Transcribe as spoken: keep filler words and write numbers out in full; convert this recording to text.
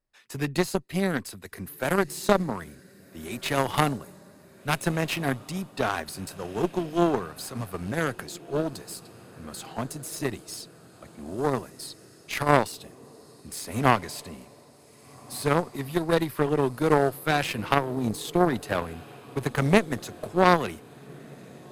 to the disappearance of the Confederate submarine, the H L Hunley, not to mention our deep dives into the local lore of some of America's oldest and most haunted cities, like New Orleans, Charleston, and Saint Augustine. So, if you're ready for a little good old-fashioned Halloween storytelling with a commitment to quality